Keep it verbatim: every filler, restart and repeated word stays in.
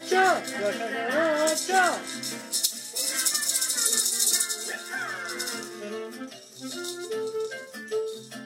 Ciao! Ciao!